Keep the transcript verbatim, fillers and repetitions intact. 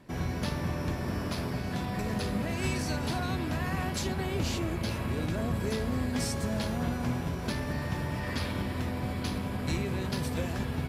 Even if that